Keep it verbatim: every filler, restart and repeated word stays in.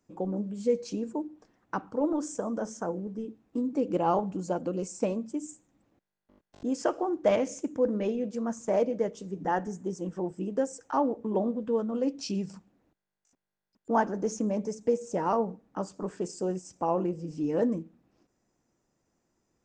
como objetivo a promoção da saúde integral dos adolescentes. Isso acontece por meio de uma série de atividades desenvolvidas ao longo do ano letivo. Um agradecimento especial aos professores Paulo e Viviane,